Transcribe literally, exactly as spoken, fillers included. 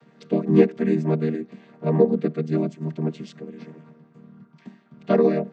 что некоторые из моделей могут это делать в автоматическом режиме. Второе.